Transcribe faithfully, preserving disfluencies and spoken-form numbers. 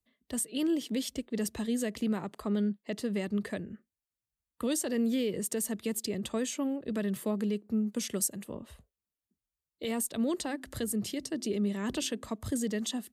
das ähnlich wichtig wie das Pariser Klimaabkommen hätte werden können. Größer denn je ist deshalb jetzt die Enttäuschung über den vorgelegten Beschlussentwurf. Erst am Montag präsentierte die emiratische C O P-Präsidentschaft